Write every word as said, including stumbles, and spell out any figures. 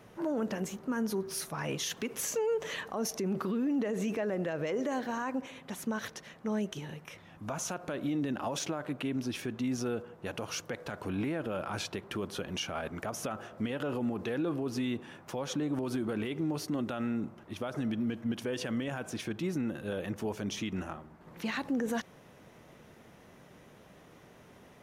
Und dann sieht man so zwei Spitzen aus dem Grün der Siegerländer Wälder ragen. Das macht neugierig. Was hat bei Ihnen den Ausschlag gegeben, sich für diese ja doch spektakuläre Architektur zu entscheiden? Gab es da mehrere Modelle, wo Sie Vorschläge, wo Sie überlegen mussten und dann, ich weiß nicht, mit, mit welcher Mehrheit sich für diesen äh, Entwurf entschieden haben? Wir hatten gesagt,